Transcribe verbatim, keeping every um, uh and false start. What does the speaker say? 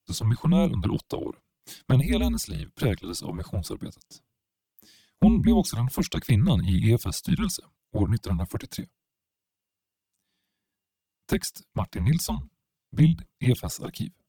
som missionär under åtta år, men hela hennes liv präglades av missionsarbetet. Hon blev också den första kvinnan i E F S styrelse år nittonhundrafyrtiotre. Text Martin Nilsson, bild E F S arkiv.